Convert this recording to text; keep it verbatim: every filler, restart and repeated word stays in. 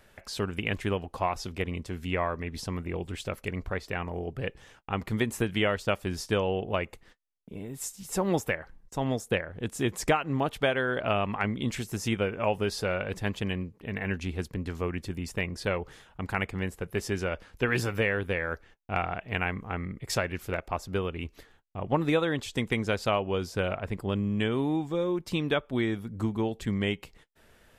sort of the entry-level costs of getting into V R, maybe some of the older stuff getting priced down a little bit. I'm convinced that V R stuff is still like, it's it's almost there. It's almost there. It's it's gotten much better. Um, I'm interested to see that all this uh, attention and, and energy has been devoted to these things. So I'm kind of convinced that this is a there is a there there, uh, and I'm I'm excited for that possibility. Uh, one of the other interesting things I saw was uh, I think Lenovo teamed up with Google to make